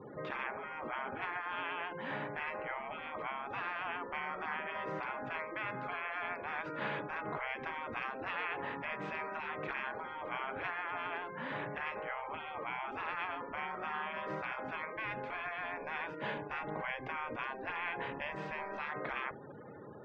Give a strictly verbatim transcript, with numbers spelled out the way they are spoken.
Cha-la-la-la, and you-la-la-la, there's something between us, not greater than that. It seems like I'm overhead, and you-la-la-la, there's something between us, not greater than that. It seems like I'm